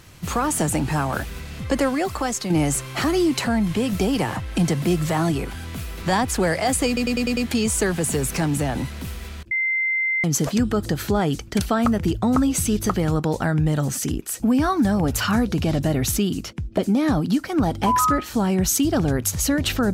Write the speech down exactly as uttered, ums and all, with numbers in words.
processing power. But the real question is, how do you turn big data into big value? That's where S A P Services comes in. Have you booked a flight to find that the only seats available are middle seats? We all know it's hard to get a better seat, but now you can let expert flyer seat alerts search for a